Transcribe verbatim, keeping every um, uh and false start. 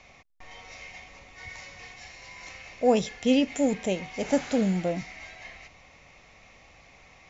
Ой, перепутай, это тумбы.